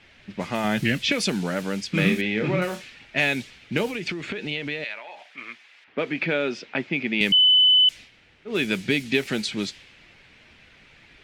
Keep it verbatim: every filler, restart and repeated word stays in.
behind, yep. show some reverence maybe mm-hmm. or whatever. And nobody threw a fit in the N B A at all. Mm-hmm. But because I think in the N B A, really the big difference was